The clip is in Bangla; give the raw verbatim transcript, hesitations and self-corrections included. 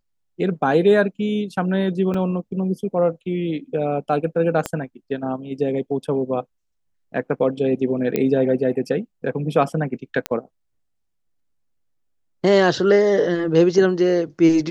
এর বাইরে আর কি সামনে জীবনে অন্য কোনো কিছু করার কি টার্গেট টার্গেট আছে নাকি, যে না আমি এই জায়গায় পৌঁছাবো বা একটা পর্যায়ে জীবনের এই জায়গায় যাইতে চাই, এরকম কিছু আছে নাকি ঠিকঠাক করা? হ্যাঁ আসলে আহ, ভেবেছিলাম যে পিএইচডি